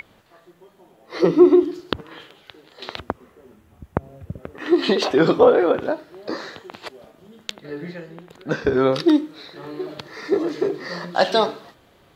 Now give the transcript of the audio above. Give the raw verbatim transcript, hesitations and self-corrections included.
Je te vois, voilà. Tu l'as vu, Jérémy? Attends.